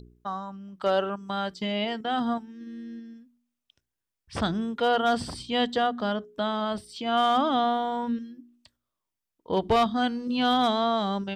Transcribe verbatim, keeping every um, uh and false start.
कर्म चेदहम् शङ्करस्य च कर्ता स्याम् उपहन्यामि